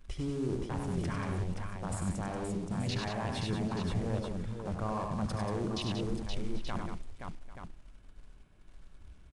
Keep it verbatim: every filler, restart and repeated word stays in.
ที่ตัดสินใจตัดสินใจไม่ใช้หลายชีวิตคุณเพื่อแล้วก็มาใช้ชีวิตกับกับกับ